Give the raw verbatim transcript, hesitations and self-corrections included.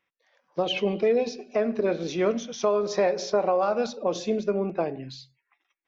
Les fronteres entre regions solen ser serralades o cims de muntanyes.